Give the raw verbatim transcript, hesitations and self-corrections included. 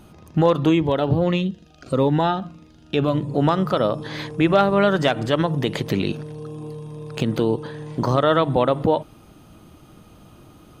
मोर दुई बड़ भौणी रोमा एवं उमांकर विवाह बेलर जाकजमक देखिथिली, किंतु घरर बड़ पुओ